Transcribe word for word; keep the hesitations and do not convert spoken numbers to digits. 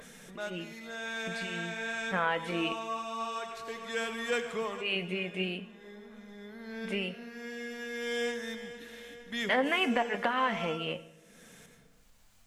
जी जी हाँ जी जी जी जी जी नहीं, दरगाह है ये।